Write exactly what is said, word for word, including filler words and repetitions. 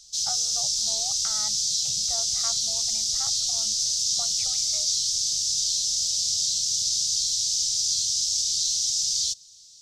a lot more, and it does have more of an impact on my choices.